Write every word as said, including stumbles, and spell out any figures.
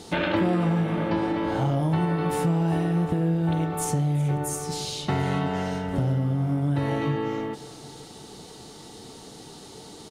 Go home for the winter, it's a shame.